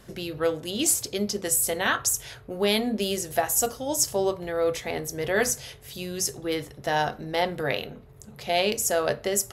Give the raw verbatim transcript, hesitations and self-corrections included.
be released into the synapse when these vesicles full of neurotransmitters fuse with the membrane. Okay, so at this